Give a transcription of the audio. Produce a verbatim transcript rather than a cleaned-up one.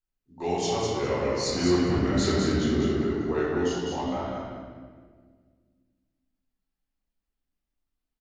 ¿Gozas de haber sido el primer servicio de videojuegos online?